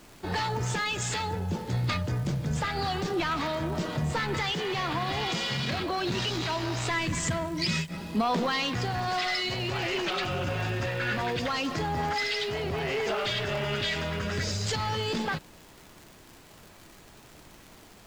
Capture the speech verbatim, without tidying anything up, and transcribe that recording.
夠晒數，生女也好，生仔也好，兩個已經夠晒數，無謂追，無謂追，追得。